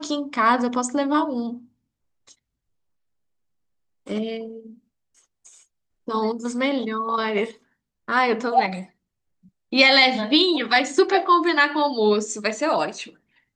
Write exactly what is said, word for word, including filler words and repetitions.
aqui em casa, eu posso levar um. É, são um dos melhores. Ah, eu também. E é levinho, vai super combinar com o almoço, vai ser ótimo.